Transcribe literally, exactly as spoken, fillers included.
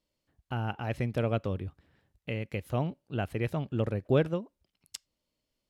a, a ese interrogatorio. Eh, que son, la serie son los recuerdos